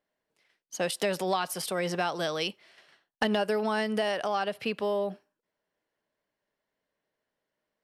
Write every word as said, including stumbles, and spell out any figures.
So there's lots of stories about Lily. Another one that a lot of people